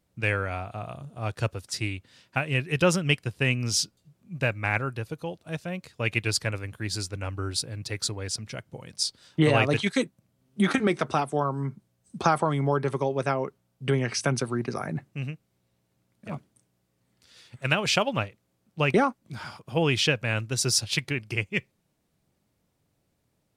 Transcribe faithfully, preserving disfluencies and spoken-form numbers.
their uh, uh, uh, cup of tea. It, it doesn't make the things that matter difficult, I think. Like, it just kind of increases the numbers and takes away some checkpoints. Yeah, like, like the, you could you could make the platform platforming more difficult without doing extensive redesign. Mm-hmm. Yeah. And that was Shovel Knight. Like, yeah. Holy shit, man. This is such a good game.